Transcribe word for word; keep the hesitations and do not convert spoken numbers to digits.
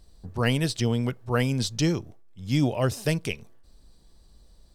Brain is doing what brains do. You are thinking.